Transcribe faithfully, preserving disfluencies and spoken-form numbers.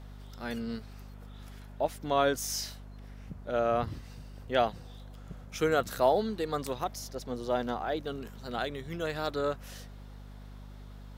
ein oftmals äh, ja, schöner Traum, den man so hat, dass man so seine, eigenen, seine eigene Hühnerherde